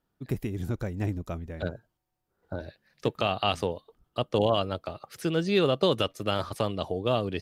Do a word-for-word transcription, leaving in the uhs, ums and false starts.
受けているのかいないのかみたいな。はいはい、とか、あ、そう。あとは、なんか、普通の授業だと雑談挟んだ方が嬉